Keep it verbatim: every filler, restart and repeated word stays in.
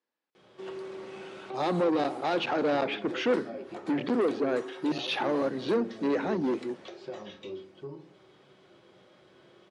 Амала ачҳара аашрыԥшыр, ижәдыруазааит, изычҳауа рзы еиҳа иеиӷьуп.